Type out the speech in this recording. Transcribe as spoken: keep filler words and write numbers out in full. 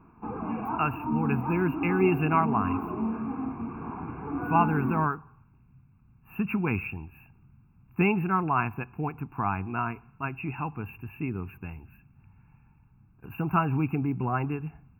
us, Lord, if there's areas in our life, Father, there are situations, things in our life that point to pride. Might, might you help us to see those things? Sometimes we can be blinded